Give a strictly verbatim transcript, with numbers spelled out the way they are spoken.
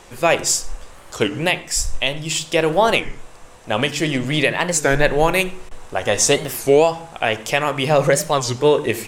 Advice. Click next and you should get a warning. Now make sure you read and understand that warning. Like I said before, I cannot be held responsible if